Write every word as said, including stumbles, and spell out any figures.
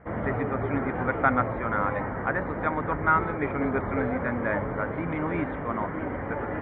le situazioni di povertà nazionale. Adesso stiamo tornando invece a un'inversione di tendenza, diminuiscono